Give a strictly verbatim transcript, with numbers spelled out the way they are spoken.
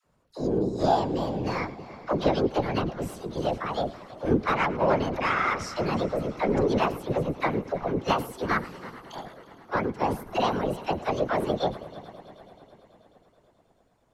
In Yemen ovviamente non è possibile fare un paragone tra scenari così tanto diversi, così tanto complessi, ma eh, quanto è estremo rispetto alle cose che